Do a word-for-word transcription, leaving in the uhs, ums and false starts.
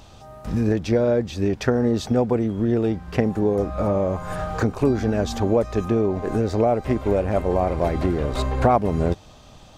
The judge, the attorneys, nobody really came to a, a conclusion as to what to do. There's a lot of people that have a lot of ideas. Problem is,